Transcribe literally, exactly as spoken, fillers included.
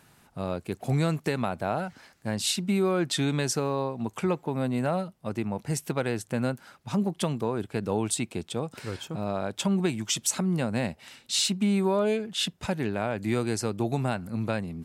어, 이렇게 공연 때마다 한 십이월 즈음에서 뭐 클럽 공연이나 어디 뭐 페스티벌에 했을 때는 한 곡 정도 이렇게 넣을 수 있겠죠. 그렇죠. 어, 천구백육십삼 년에 십이월 십팔일 날 뉴욕에서 녹음한 음반입니다.